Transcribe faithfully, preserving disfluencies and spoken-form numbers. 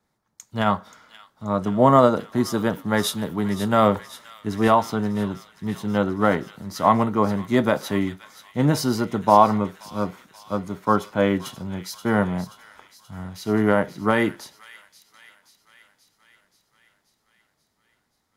Now, uh, the one other piece of information that we need to know is we also need to, need to know the rate. And so I'm going to go ahead and give that to you. And this is at the bottom of, of, of the first page in the experiment. Uh, so we write rate